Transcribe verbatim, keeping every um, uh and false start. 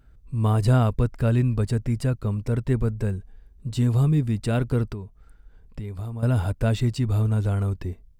माझ्या आपत्कालीन बचतीच्या कमतरतेबद्दल जेव्हा मी विचार करतो तेव्हा मला हताशेची भावना जाणवते.